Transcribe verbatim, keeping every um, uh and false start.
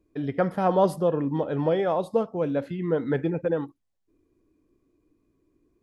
اللي كان فيها مصدر الم- الميه قصدك، ولا في م- مدينه تانية؟